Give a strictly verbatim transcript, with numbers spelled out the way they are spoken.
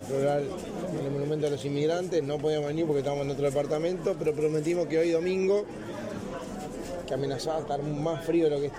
Rural, en el Monumento a los Inmigrantes, no podíamos venir porque estábamos en otro departamento, pero prometimos que hoy domingo, que amenazaba estar más frío de lo que está.